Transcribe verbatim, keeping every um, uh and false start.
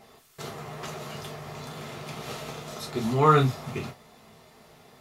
Good morning. Good